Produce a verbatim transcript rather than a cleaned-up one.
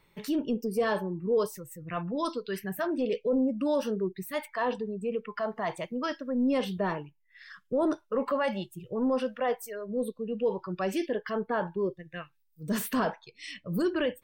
таким энтузиазмом бросился в работу, то есть на самом деле он не должен был писать каждую неделю по кантате, от него этого не ждали. Он руководитель, он может брать музыку любого композитора, кантат было тогда в достатке, выбрать